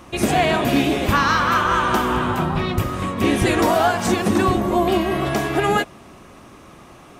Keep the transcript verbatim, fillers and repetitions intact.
Tell me how is it what you do?